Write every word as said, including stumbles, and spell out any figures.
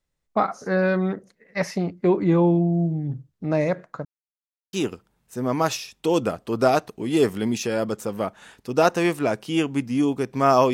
Pá, hum, é assim, eu, eu na época, להכיר, זה ממש תודה, תודעת אויב למי שהיה בצבא. תודעת אויב להכיר בדיוק את מה